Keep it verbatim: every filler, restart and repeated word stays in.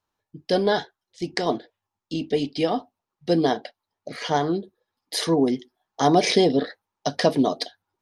Dyna ddigon i beidio bynnag rhan trwy am y llyfr y cyfnod.